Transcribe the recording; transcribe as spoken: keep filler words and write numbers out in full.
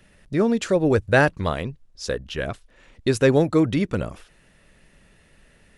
"The only trouble with that mine," said Jeff, "is they won't go deep enough."